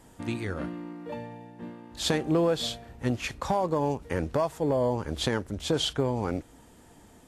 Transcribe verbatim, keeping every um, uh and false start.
the era. Saint Louis and Chicago and Buffalo and San Francisco and